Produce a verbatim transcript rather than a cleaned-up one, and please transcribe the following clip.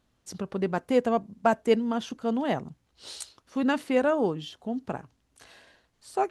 assim, para poder bater, tava batendo e machucando ela. Fui na feira hoje comprar. Só